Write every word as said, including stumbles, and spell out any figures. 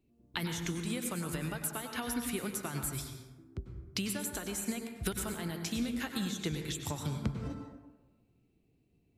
Eine Studie von November zweitausendvierundzwanzig. Dieser Study Snack wird von einer Thieme K I-Stimme gesprochen.